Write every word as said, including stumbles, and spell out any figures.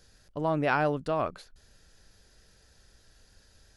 along the Isle of Dogs.